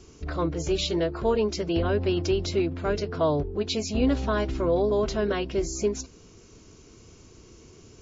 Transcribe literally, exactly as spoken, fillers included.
composition according to the O B D two protocol, which is unified for all automakers since